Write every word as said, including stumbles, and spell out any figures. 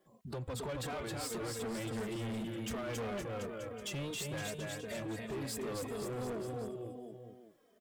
Don Pascual Chavez, Director Major, he tried to change that, and with this, the whole